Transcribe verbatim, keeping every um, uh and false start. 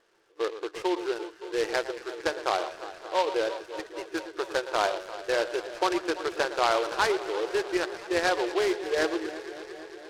For, for children, they have the percentile. Oh, they're at the sixty-fifth percentile. They're at the twenty-fifth percentile in high school. They have a way to have